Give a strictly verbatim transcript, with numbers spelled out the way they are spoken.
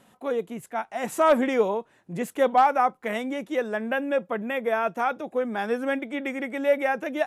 कोई एक इसका ऐसा वीडियो जिसके बाद आप कहेंगे कि ये लंदन में पढ़ने गया था तो कोई मैनेजमेंट की डिग्री के लिए गया था कि